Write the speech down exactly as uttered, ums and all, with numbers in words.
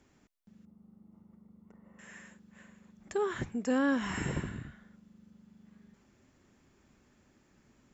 да да